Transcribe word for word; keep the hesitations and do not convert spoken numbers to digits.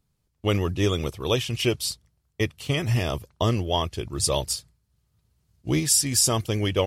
When we're dealing with relationships, it can have unwanted results. We see something we don't